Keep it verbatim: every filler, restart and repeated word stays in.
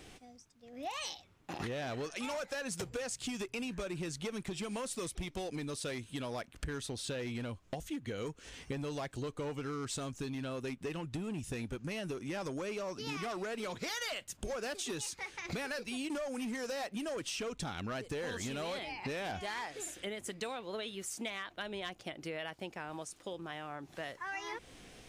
chose to do it. Yeah, well, you know what? That is the best cue that anybody has given, because, you know, most of those people, I mean, they'll say, you know, like Pierce will say, you know, off you go, and they'll, like, look over there or something, you know, they, they don't do anything. But, man, the, yeah, the way y'all, yeah. y'all ready, y'all hit it! Boy, that's just, man, that, you know, when you hear that, you know it's showtime right there, you know? It? Yeah. It does, and it's adorable the way you snap. I mean, I can't do it. I think I almost pulled my arm, but... How are you?